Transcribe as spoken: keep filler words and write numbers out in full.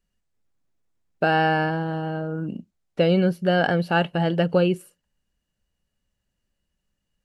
ف التاني نص ده انا مش عارفة هل ده كويس.